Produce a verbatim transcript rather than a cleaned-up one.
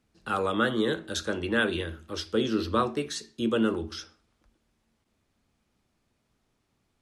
A Alemanya, Escandinàvia, els països bàltics i Benelux.